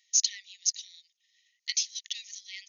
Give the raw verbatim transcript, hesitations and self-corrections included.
This time he was calm, and he looked over the landscape.